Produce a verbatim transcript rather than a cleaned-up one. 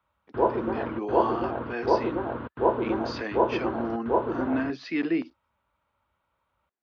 Tingaloa Basin in Saint-Chamond-en-Sicily.